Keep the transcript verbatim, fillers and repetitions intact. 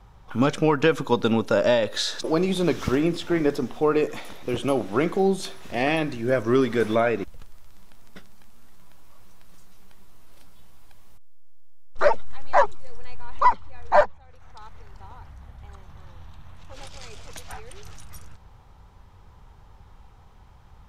Much more difficult than with the X. When using a green screen, it's important there's no wrinkles and you have really good lighting.